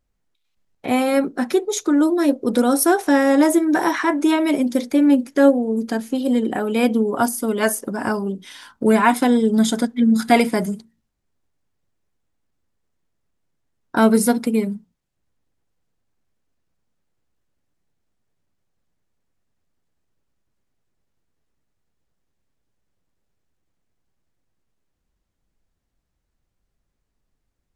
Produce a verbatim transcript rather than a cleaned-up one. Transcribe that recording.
آم، اكيد مش كلهم هيبقوا دراسة، فلازم بقى حد يعمل انترتينمنت كده وترفيه للاولاد وقص ولزق بقى و- وعارفة النشاطات المختلفة دي. اه بالظبط كده.